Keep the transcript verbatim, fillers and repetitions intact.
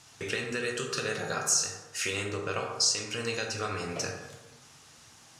prendere tutte le ragazze, finendo però sempre negativamente.